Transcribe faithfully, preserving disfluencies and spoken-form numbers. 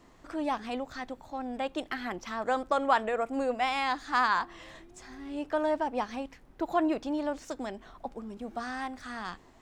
คืออยากให้ลูกค้าทุกคนได้กินอาหารเช้าเริ่มต้นวันด้วยรสมือแม่ค่ะใช่ก็เลยแบบอยากให้ทุกคนอยู่ที่นี่แล้วรู้สึกเหมือนอบอุ่นเหมือนอยู่บ้านค่ะ